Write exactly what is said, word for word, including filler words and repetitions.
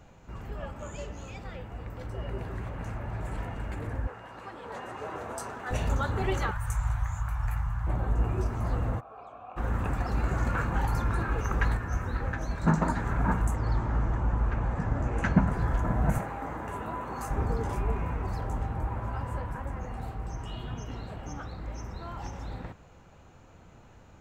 あれ止まってるじゃん。